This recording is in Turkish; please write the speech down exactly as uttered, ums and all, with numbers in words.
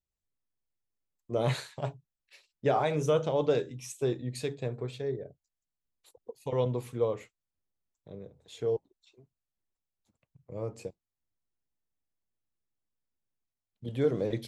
Ya aynı zaten o da ikisi de yüksek tempo şey ya. Four on the floor. Hani şey olduğu için. Evet ya. Gidiyorum.